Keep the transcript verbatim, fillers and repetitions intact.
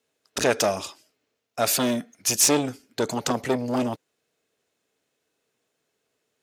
très tard, afin, dit-il, de contempler moins longtemps.